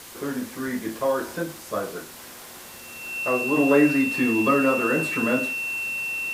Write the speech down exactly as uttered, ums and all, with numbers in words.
thirty-three guitar synthesizer. I was a little lazy to learn other instruments,